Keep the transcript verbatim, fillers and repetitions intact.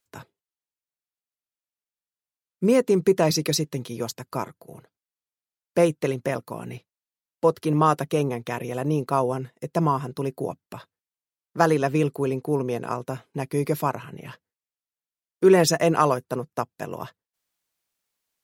Mietin, pitäisikö sittenkin juosta karkuun. Peittelin pelkoani. Potkin maata kengänkärjellä niin kauan, että maahan tuli kuoppa. Välillä vilkuilin kulmien alta, näkyykö Farhania. Yleensä en aloittanut tappelua.